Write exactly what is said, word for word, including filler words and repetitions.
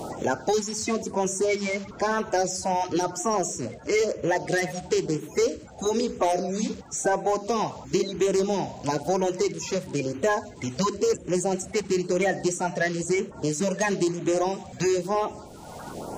la position du conseiller quant à son absence et la gravité des faits commis par lui, sabotant délibérément la volonté du chef de l'État de doter les entités territoriales décentralisées des organes délibérants devant